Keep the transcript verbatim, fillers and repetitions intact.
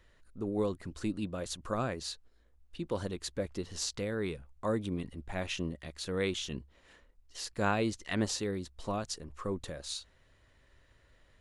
the world completely by surprise. People had expected hysteria, argument, and passionate exhortation, disguised emissaries, plots, and protests.